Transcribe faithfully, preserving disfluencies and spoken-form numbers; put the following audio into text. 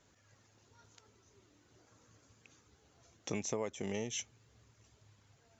танцевать умеешь